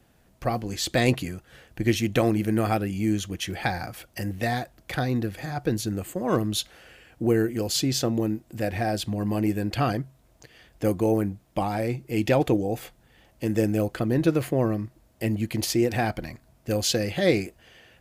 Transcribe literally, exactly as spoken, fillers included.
probably spank you because you don't even know how to use what you have. And that kind of happens in the forums, where you'll see someone that has more money than time. They'll go and buy a Delta Wolf, and then they'll come into the forum, and you can see it happening. They'll say, hey,